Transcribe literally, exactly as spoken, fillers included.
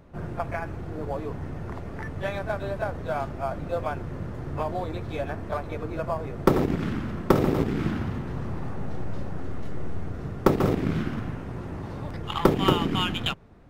ทำการเรือหัวอยู่แจ้งให้ทราบด้วยทราบจากอินเตอร์มันบราโวยังไม่เคลียร์นะกำลังเคลียร์พื้นที่รอบๆอยู่เอาฟ้าฟ้าที่จับ